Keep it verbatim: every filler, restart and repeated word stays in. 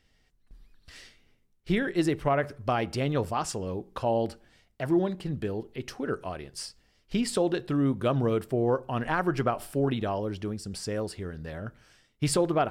Here is a product by Daniel Vassallo called Everyone Can Build a Twitter Audience. He sold it through Gumroad for, on average, about forty dollars, doing some sales here and there. He sold about